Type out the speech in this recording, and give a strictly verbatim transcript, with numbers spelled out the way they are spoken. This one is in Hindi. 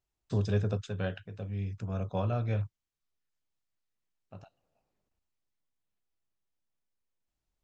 सोच रहे थे तब से बैठ के, तभी तुम्हारा कॉल आ गया। पता